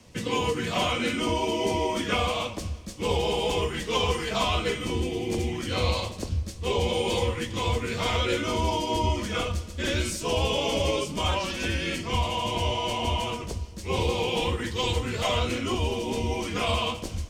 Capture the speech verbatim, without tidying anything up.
Glory, hallelujah. Glory, glory, hallelujah. Glory, glory, hallelujah. His soul's marching on. Glory, glory, hallelujah.